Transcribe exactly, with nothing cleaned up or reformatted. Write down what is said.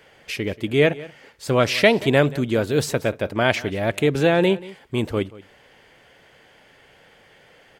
ígér. Szóval senki nem tudja az összetettet máshogy elképzelni, mint hogy